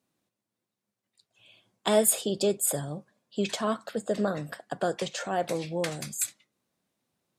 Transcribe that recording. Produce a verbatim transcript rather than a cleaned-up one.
As he did so, he talked with the monk about the tribal wars.